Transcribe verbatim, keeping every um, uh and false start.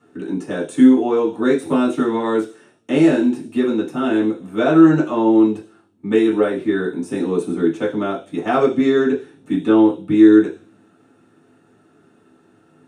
and Tattoo Oil, great sponsor of ours, and given the time, veteran-owned, made right here in Saint Louis, Missouri. Check them out. If you have a beard, if you don't, beard